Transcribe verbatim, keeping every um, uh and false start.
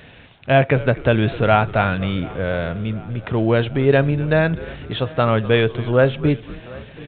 Elkezdett először átállni uh, micro u es bé-re minden, és aztán, ahogy bejött az u es bé,